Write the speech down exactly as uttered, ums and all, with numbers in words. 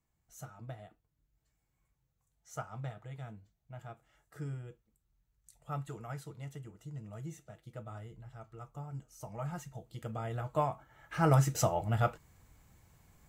สามแบบสามแบบด้วยกันนะครับคือความจุน้อยสุดเนี่ยจะอยู่ที่หนึ่งร้อยยี่สิบแปดกิกะไบต์นะครับแล้วก็สองร้อยห้าสิบหกกิกะไบต์แล้วก็ห้าร้อยสิบสองนะครับ